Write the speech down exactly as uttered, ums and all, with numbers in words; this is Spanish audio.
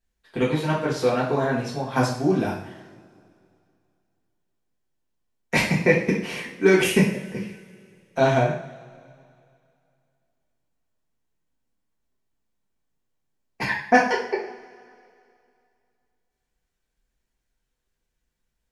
Creo que es una persona con enanismo Hasbula. Lo que... Ajá.